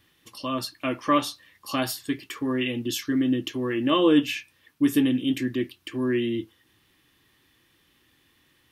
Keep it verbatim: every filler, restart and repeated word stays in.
class, uh, cross-classificatory and discriminatory knowledge within an interdictory